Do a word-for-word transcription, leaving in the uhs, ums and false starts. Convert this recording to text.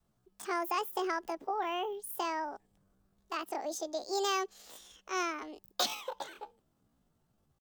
tells us to help the poor, so that's what we should do, you know. Um,